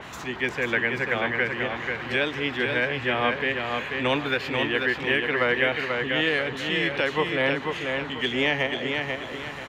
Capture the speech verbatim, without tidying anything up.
इस तरीके से लगन से काम कर रही है। जल्द ही जो है यहाँ पे नॉन पोजेशन एरिया पे क्लियर करवाएगा। ये अच्छी टाइप ऑफ लैंड की गलियाँ हैं।